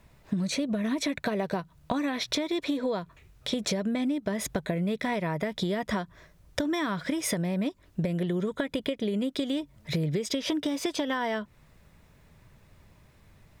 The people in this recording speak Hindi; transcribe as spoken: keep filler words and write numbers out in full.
मुझे बड़ा झटका लगा और आश्चर्य भी हुआ कि जब मैंने बस पकड़ने का इरादा किया था तो मैं आखिरी समय में बेंगलुरु का टिकट लेने के लिए रेलवे स्टेशन कैसे चला आया।